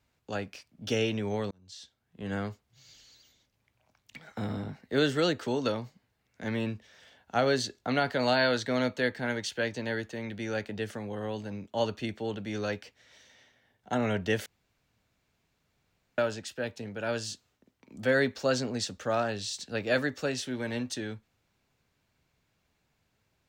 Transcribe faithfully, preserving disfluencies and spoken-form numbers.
like, gay New Orleans, you know? Uh, it was really cool, though. I mean, I was, I'm not going to lie, I was going up there kind of expecting everything to be, like, a different world and all the people to be, like, I don't know, different. I was expecting, but I was very pleasantly surprised. Like, every place we went into,